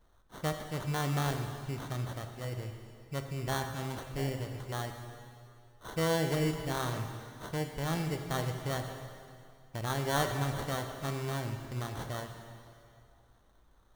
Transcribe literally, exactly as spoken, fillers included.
What if my mind keeps on fluctuating, looking back on this period of his life, so weighed down, so blinded by the flesh, that I guide myself unknown to myself.